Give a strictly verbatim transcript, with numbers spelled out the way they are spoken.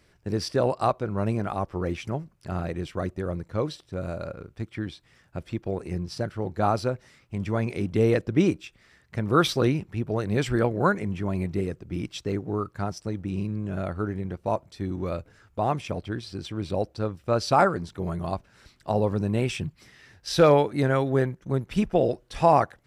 that is still up and running and operational. Uh, it is right there on the coast. Uh, pictures of people in central Gaza enjoying a day at the beach. Conversely, people in Israel weren't enjoying a day at the beach. They were constantly being uh, herded into to uh, bomb shelters as a result of uh, sirens going off all over the nation. So, you know, when when people talk